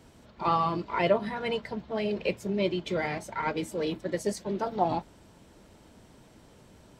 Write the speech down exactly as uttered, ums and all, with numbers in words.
Um, I don't have any complaint. It's a midi dress, obviously, for this is from the loft.